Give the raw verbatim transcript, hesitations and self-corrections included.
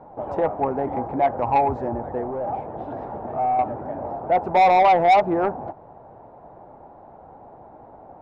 tip where they can connect the hose in if they wish. Um, that's about all I have here.